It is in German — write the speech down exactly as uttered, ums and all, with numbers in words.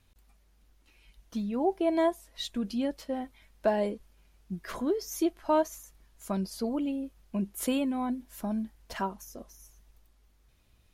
Diogenes studierte bei Chrysippos von Soli und Zenon von Tarsos.